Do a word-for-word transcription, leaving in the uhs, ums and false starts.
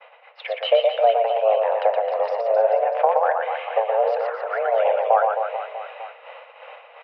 Strategically thinking about their business and moving it forward, and those are really important.